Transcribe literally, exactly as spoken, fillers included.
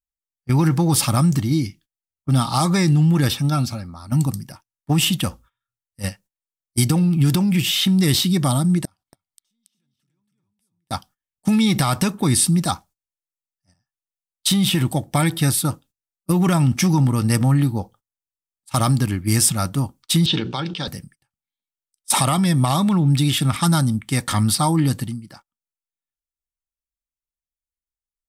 이거를 보고 사람들이 그냥 악의 눈물에 생각하는 사람이 많은 겁니다. 보시죠. 예. 이동, 유동규 씨 힘내시기 바랍니다. 국민이 다 듣고 있습니다. 진실을 꼭 밝혀서 억울한 죽음으로 내몰리고 사람들을 위해서라도 진실을 밝혀야 됩니다. 사람의 마음을 움직이시는 하나님께 감사 올려드립니다.